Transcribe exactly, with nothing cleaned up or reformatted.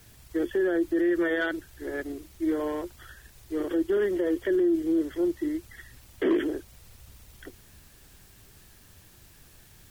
iyo sida ay dareemayaan iyo iyo rajooyinka ay ka leeyihiin runtii